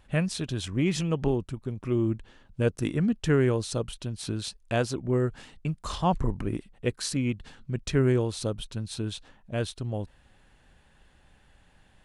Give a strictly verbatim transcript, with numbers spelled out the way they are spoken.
Hence it is reasonable to conclude that the immaterial substances, as it were, incomparably exceed material substances as to multiplicity.